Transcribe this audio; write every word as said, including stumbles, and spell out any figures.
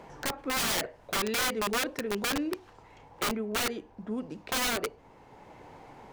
Cape ko leydi ngotiri gondi e ndi waɗi duuɓi kewɗe.